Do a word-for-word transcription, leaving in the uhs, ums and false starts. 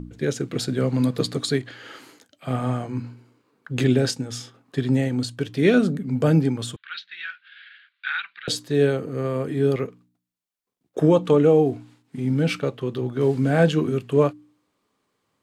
Ir prasidėjo mano tas toksai um, gilesnis tyrinėjimas pirties, bandymas suprasti ją, perprasti uh, ir kuo toliau į mišką, tuo daugiau medžių ir tuo